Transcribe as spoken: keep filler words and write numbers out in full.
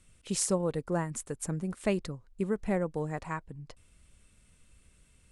He saw at a glance that something fatal, irreparable had happened.